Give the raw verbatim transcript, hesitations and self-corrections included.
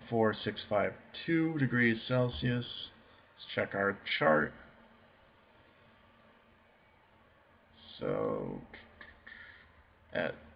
four six five two degrees Celsius. Let's check our chart. So at